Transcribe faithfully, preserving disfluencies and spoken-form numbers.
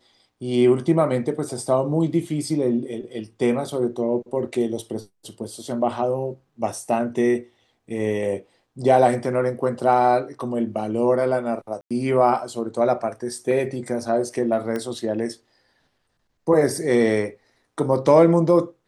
Y últimamente pues ha estado muy difícil el, el- el tema, sobre todo porque los presupuestos se han bajado bastante. eh, ya la gente no le encuentra como el valor a la narrativa, sobre todo a la parte estética. Sabes que las redes sociales, pues eh, como todo el mundo